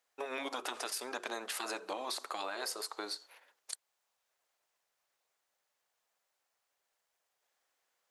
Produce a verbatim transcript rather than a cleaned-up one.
não muda tanto assim, dependendo de fazer doce, picolé, essas coisas.